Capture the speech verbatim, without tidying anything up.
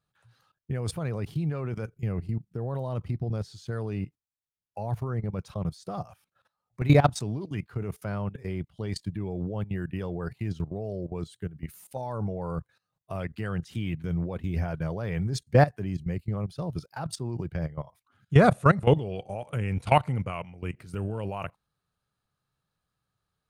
you know, it was funny. Like he noted that, you know, he, there weren't a lot of people necessarily offering him a ton of stuff, but he absolutely could have found a place to do a one-year deal where his role was going to be far more uh, guaranteed than what he had in L A. And this bet that he's making on himself is absolutely paying off. Yeah, Frank Vogel, in talking about Malik, because there were a lot of